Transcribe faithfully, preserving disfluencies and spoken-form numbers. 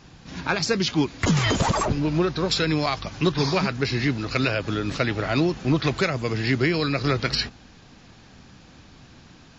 على حساب شكون؟ مرات رخصة يعني معاقة، نطلب واحد باش نجيب نخليها نخلي في الحانوت، ونطلب كرهبة باش نجيب هي ولا ناخذ لها تاكسي.